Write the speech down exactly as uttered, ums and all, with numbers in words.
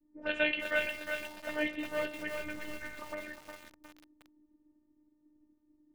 Thank you, Frank.